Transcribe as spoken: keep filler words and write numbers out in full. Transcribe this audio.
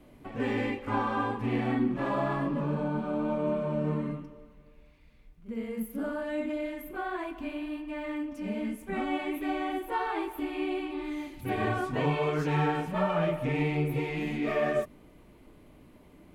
They called him the Lord. This Lord is my King, and his praises I sing. This Lord is my King, he is